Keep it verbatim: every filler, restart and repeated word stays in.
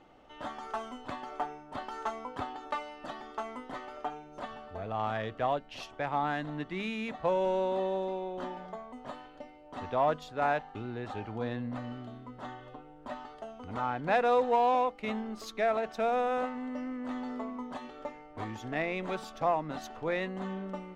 Well, I dodged behind the depot to dodge that blizzard wind, and I met a walking skeleton whose name was Thomas Quinn.